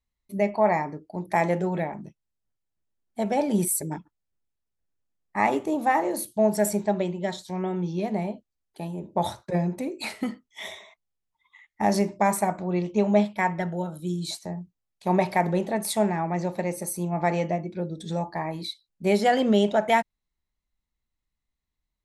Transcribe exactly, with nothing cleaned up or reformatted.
decorado com talha dourada. É belíssima. Aí tem vários pontos assim também de gastronomia, né? Que é importante a gente passar por ele. Tem o Mercado da Boa Vista, que é um mercado bem tradicional, mas oferece assim uma variedade de produtos locais, desde alimento até